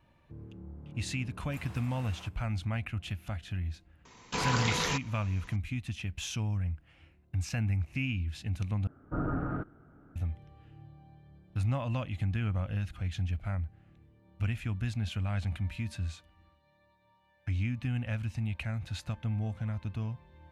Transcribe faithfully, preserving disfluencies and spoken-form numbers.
You see, the quake had demolished Japan's microchip factories, sending the street value of computer chips soaring and sending thieves into London. There's not a lot you can do about earthquakes in Japan, but if your business relies on computers, are you doing everything you can to stop them walking out the door?